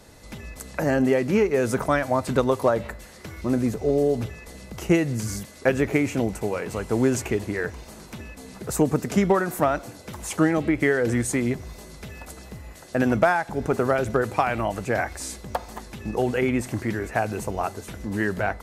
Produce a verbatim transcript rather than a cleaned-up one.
And the idea is the client wants it to look like one of these old kids' educational toys, like the WizKid here. So we'll put the keyboard in front, screen will be here as you see, and in the back we'll put the Raspberry Pi and all the jacks. The old eighties computers had this a lot, this rear back